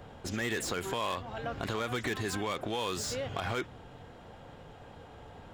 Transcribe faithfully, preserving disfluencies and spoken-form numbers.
has made it so far, and however good his work was, I hope